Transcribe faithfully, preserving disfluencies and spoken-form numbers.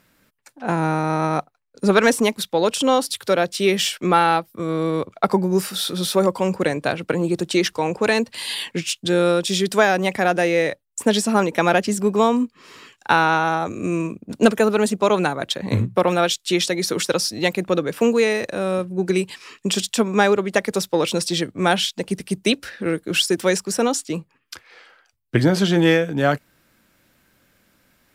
A zoberme si nejakú spoločnosť, ktorá tiež má uh, ako Google zo svojho konkurenta, že pre nich je to tiež konkurent. Č- čiže tvoja nejaká rada je, snaží sa hlavne kamaráti s Googlom a um, napríklad zoberme si porovnávače. Mm. Porovnávač tiež takisto už teraz v nejakej podobe funguje uh, v Google. Čo, čo majú robiť takéto spoločnosti? Že máš nejaký taký tip, že už si tvoje skúsenosti? Priznám sa, že nie nejak